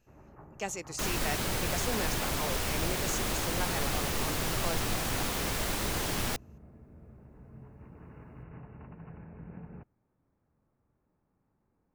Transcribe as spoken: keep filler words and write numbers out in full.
käsitys siitä, että mikä sun mielestä on oikein, niin mitä sitten sun lähellä on toisella.